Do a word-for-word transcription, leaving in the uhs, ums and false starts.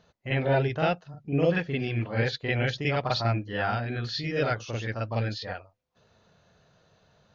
En realitat, no definim res que no estiga passant ja en el si de la societat valenciana.